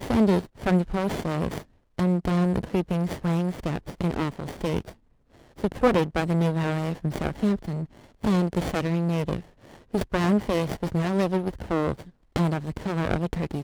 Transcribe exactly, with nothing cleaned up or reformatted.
descended from the post-rows and down the creeping, swaying steps in awful state, supported by the new valet from Southampton and the shuddering native, whose brown face was now livid with cold and of the color of a turkey